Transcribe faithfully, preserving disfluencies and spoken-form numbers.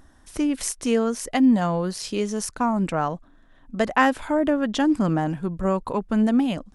Thief steals and knows he is a scoundrel, but I've heard of a gentleman who broke open the mail.